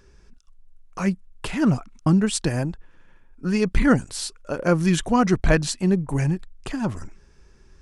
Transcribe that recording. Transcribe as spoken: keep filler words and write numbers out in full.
I cannot understand the appearance of these quadrupeds in a granite cavern.